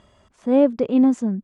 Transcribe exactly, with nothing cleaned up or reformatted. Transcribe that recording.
Save the innocent.